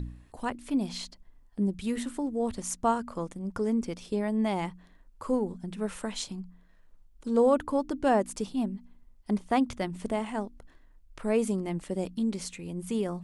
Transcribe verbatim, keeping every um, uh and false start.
quite finished, and the beautiful water sparkled and glinted here and there, cool and refreshing. The Lord called the birds to him, and thanked them for their help, praising them for their industry and zeal.